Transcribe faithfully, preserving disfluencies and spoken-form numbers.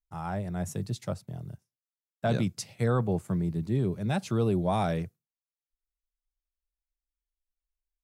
I, and I say, just trust me on this. That'd yep. be terrible for me to do. And that's really why